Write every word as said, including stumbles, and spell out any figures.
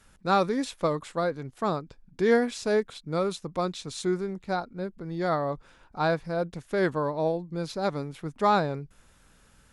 Now these folks right in front, dear sakes knows the bunch of soothing catnip and yarrow I've had to favor old Miss Evans with dryin'.